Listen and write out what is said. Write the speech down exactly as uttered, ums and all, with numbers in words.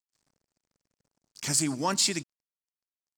Because he wants you to